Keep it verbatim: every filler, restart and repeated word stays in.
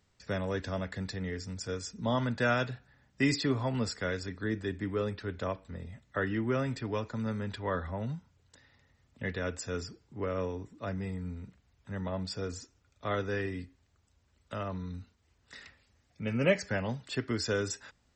Svana continues and says, Mom and Dad, these two homeless guys agreed they'd be willing to adopt me. Are you willing to welcome them into our home? And her dad says, well, I mean, and her mom says, are they, um, and in the next panel, Chippu says,